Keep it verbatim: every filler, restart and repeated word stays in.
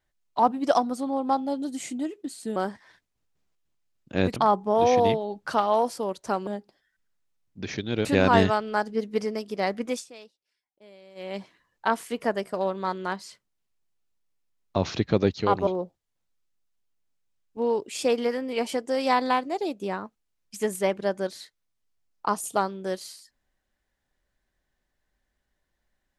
Abi bir de Amazon ormanlarını düşünür müsün? Evet, düşüneyim. Abo, kaos ortamı. Düşünürüm Tüm yani. hayvanlar birbirine girer. Bir de şey, eee, Afrika'daki ormanlar. Afrika'daki orman. Abo. Bu şeylerin yaşadığı yerler nereydi ya? İşte zebradır, aslandır.